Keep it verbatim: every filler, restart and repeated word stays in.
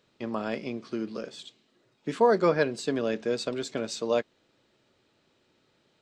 in my include list. Before I go ahead and simulate this, I'm just going to select